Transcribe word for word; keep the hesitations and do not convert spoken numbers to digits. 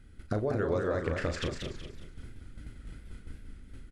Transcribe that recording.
I wonder whether I can trust him.